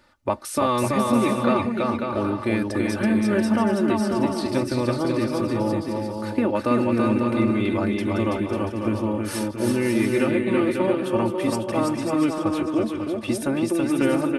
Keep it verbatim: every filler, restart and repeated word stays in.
막상 했으니까 뭐 이게 되게 삶을 살아가는 데 있어서 직장 생활을 하는 데 있어서 크게 와닿는 느낌이 많이 들더라고요. 그래서 오늘 얘기를 해보면서 저랑 비슷한 생각을 가지고 비슷한 비슷한 일을